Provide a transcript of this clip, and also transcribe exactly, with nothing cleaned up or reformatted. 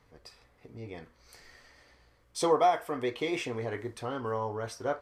But hit me again. So we're back from vacation. We had a good time. We're all rested up.